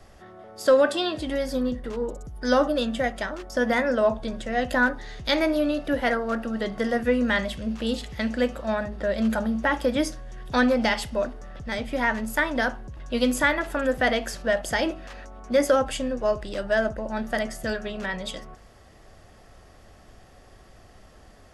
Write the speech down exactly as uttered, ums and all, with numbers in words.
So what you need to do is you need to log in into your account. So then logged into your account, and then you need to head over to the delivery management page and click on the incoming packages on your dashboard. Now if you haven't signed up, you can sign up from the FedEx website. This option will be available on FedEx Delivery Manager.